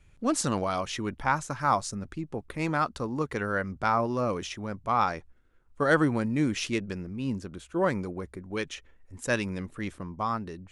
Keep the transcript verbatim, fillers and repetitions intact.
Once in a while she would pass a house, and the people came out to look at her and bow low as she went by, for everyone knew she had been the means of destroying the wicked witch and setting them free from bondage.